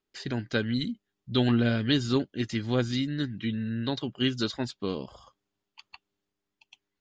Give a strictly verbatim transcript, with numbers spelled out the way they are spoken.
Excellent ami, dont la maison était voisine d'une entreprise de transport.